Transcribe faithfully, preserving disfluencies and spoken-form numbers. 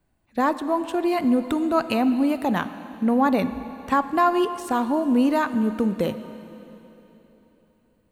ᱨᱟᱡᱽᱵᱚᱝᱥᱚ ᱨᱮᱭᱟᱜ ᱧᱩᱛᱩᱢ ᱫᱚ ᱮᱢ ᱦᱩᱭ ᱟᱠᱟᱱᱟ ᱱᱚᱣᱟ ᱨᱮᱱ ᱛᱷᱟᱯᱱᱟᱣᱤᱡ ᱥᱟᱦᱚ ᱢᱤᱨ ᱟᱜ ᱧᱩᱛᱩᱢ ᱛᱮ ᱾